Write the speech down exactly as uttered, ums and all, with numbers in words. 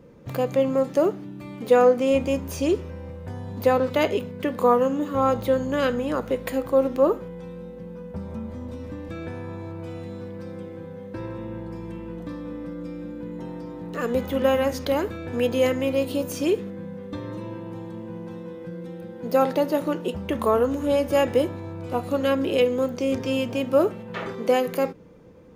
কাপের মতো জল দিয়ে দিচ্ছি। জলটা একটু গরম হওয়ার জন্য আমি অপেক্ষা করব। আমি চুলার আঁচটা মিডিয়ামে রেখেছি। জলটা যখন একটু গরম হয়ে যাবে তখন আমি এর মধ্যে দিয়ে দিব দেড় কাপ